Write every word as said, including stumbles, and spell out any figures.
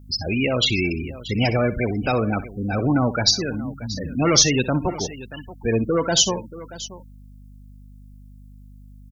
sabía o si tenía que haber preguntado en, en alguna ocasión, ¿no? No lo sé yo tampoco, pero en todo caso